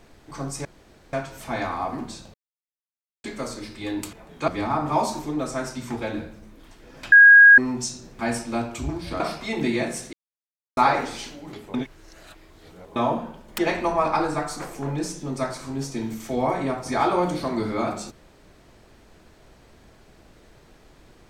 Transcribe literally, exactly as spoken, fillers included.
Konzert Feierabend. Stück, was wir spielen. Wir haben rausgefunden, das heißt die Forelle. Und heißt La Trucha. Das spielen wir jetzt gleich. Genau. Direkt nochmal alle Saxophonisten und Saxophonistinnen vor. Ihr habt sie alle heute schon gehört.